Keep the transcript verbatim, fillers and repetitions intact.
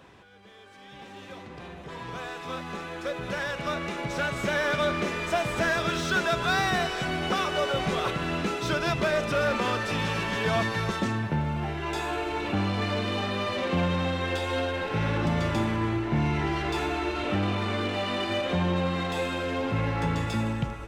Peut-être sincère, sincère, je devrais, pardonne-moi, je devrais te mentir.